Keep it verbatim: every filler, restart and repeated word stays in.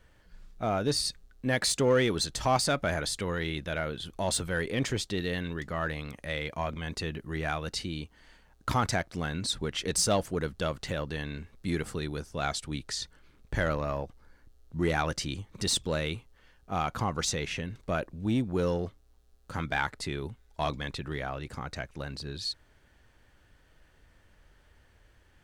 Uh, this next story, it was a toss-up. I had a story that I was also very interested in regarding a augmented reality contact lens, which itself would have dovetailed in beautifully with last week's parallel reality display uh, conversation. But we will come back to augmented reality contact lenses.